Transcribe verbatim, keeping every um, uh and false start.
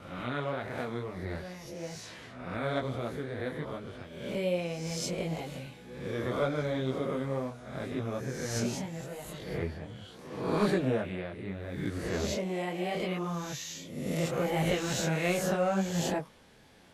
Allora, che voi volete? La consolazione di Refi quando sai? Eh, nel settennario. ¿Desde cuándo en el correo aquí en Albacete? Seis años voy a hacer. Seis años. ¿Cómo es el día a día aquí en la institución? Pues en el día a día tenemos, después de hacer nuestros rezos, nuestra